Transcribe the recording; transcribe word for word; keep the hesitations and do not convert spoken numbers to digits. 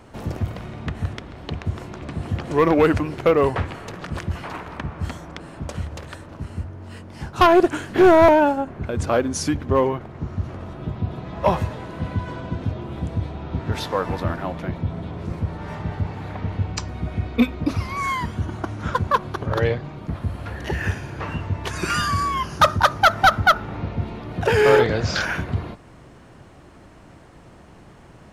Run away from the pedo. Hide! Ah! It's hide and seek, bro. Oh! Your sparkles aren't helping. Where are you? Where are you guys?